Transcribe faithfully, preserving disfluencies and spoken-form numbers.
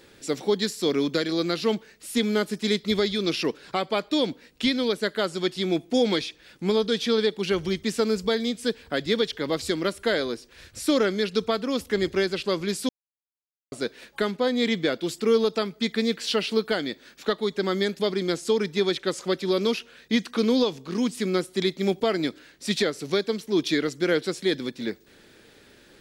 В ходе ссоры ударила ножом семнадцатилетнего юношу, а потом кинулась оказывать ему помощь. Молодой человек уже выписан из больницы, а девочка во всем раскаялась. Ссора между подростками произошла в лесу. Компания ребят устроила там пикник с шашлыками. В какой-то момент во время ссоры девочка схватила нож и ткнула в грудь семнадцатилетнему парню. Сейчас в этом случае разбираются следователи.